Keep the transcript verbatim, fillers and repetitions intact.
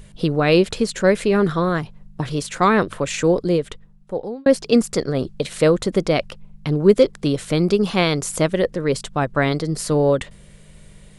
He waved his trophy on high, but his triumph was short-lived, for almost instantly it fell to the deck, and with it the offending hand severed at the wrist by Brandon's sword.